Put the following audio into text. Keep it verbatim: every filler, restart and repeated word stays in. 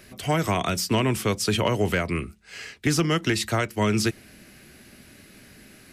teurer als neunundvierzig Euro werden. Diese Möglichkeit wollen sich